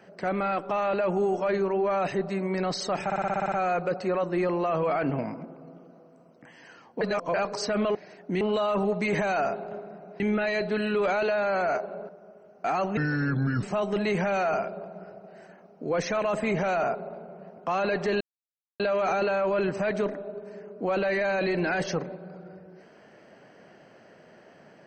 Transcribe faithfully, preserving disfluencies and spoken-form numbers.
كما قاله غير واحد من الصحابة رضي الله عنهم. وأقسم الله بها مما يدل على عظيم فضلها وشرفها. قال جل وعلا: والفجر وليال عشر.